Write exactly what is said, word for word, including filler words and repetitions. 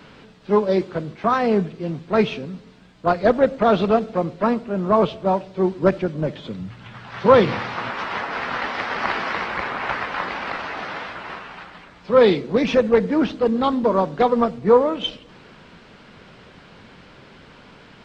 through a contrived inflation by every president from Franklin Roosevelt through Richard Nixon. Three. Three, we should reduce the number of government bureaus